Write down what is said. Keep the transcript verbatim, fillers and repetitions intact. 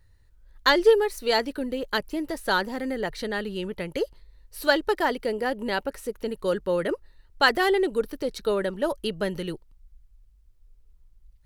Alzheimer's వ్యాధికుండే అత్యంత సాధారణ లక్షణాలు ఏమిటంటే స్వల్పకాలికంగా జ్ఞాపకశక్తిని కోల్పోవడం, పదాలను గుర్తు తెచ్చుకోవడంలో ఇబ్బందులు.